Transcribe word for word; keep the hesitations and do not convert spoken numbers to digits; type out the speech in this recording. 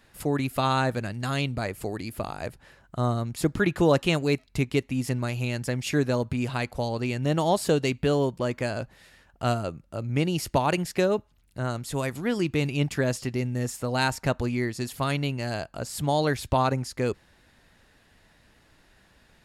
forty-five and a nine by forty-five. Um, so pretty cool. I can't wait to get these in my hands. I'm sure they'll be high quality. And then also they build like a a, a mini spotting scope. Um, so I've really been interested in this the last couple years, is finding a, a smaller spotting scope